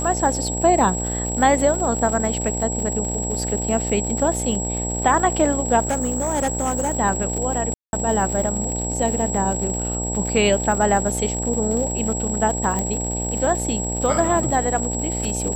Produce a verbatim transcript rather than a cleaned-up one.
mais fácil superar. Mas eu não, eu tava na expectativa de um concurso que eu tinha feito. Então, assim, tá naquele lugar pra mim não era tão agradável. O horário que eu trabalhava era muito desagradável, porque eu trabalhava seis por um e no turno da tarde. Então, assim, toda a realidade era muito difícil.